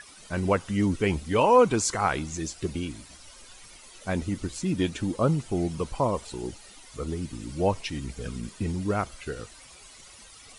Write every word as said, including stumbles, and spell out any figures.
And what do you think your disguise is to be?" And he proceeded to unfold the parcel, the lady watching him in rapture.